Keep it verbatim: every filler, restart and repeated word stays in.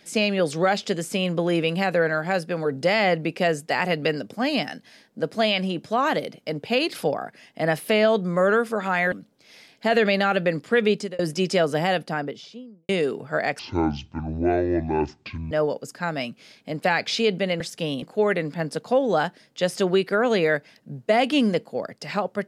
Samuels rushed to the scene believing Heather and her husband were dead because that had been the plan, the plan he plotted and paid for, and a failed murder for hire. Heather may not have been privy to those details ahead of time, but she knew her ex-husband well enough to know what was coming. In fact, she had been in her scheme court in Pensacola just a week earlier, begging the court to help protect